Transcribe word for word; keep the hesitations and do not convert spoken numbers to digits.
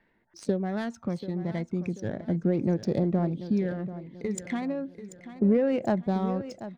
So my last question that I think is a, a great note to end on here is kind of really about